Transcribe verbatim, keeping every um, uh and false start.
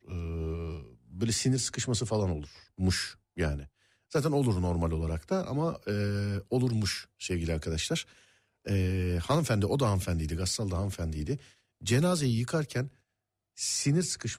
Ee, böyle sinir sıkışması falan olurmuş yani. Zaten olur normal olarak da ama e, olurmuş sevgili arkadaşlar. E, hanımefendi, o da hanımefendiydi, Gassal da hanımefendiydi. Cenazeyi yıkarken sinir sıkışması